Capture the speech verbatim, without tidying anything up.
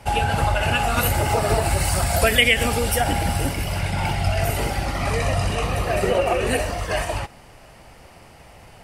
पढ़ने गए तो पूछा